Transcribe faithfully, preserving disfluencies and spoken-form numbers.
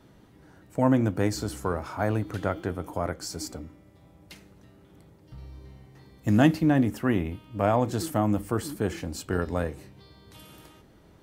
forming the basis for a highly productive aquatic system. In nineteen ninety-three, biologists found the first fish in Spirit Lake.